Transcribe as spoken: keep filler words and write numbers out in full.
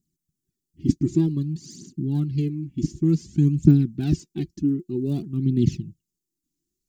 His performance won him his first Filmfare Best Actor award nomination.